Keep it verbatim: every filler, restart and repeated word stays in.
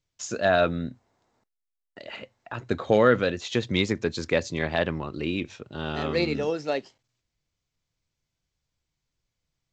um, at the core of it, it's just music that just gets in your head and won't leave. Um, it really does, like.